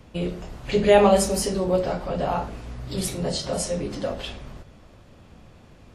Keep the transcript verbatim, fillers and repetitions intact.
I pripremali smo se dugo, tako da mislim da će to sve biti dobro.